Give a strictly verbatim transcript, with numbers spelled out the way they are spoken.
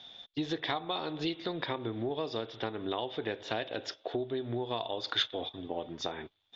Diese Kamba-Ansiedlung Kambe-Mura sollte dann im Laufe der Zeit als Kobe-Mura ausgesprochen worden sein.